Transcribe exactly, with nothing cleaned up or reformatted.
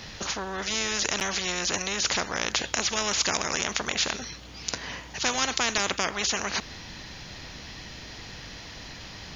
For reviews, interviews, and news coverage, as well as scholarly information. If I want to find out about recent recovery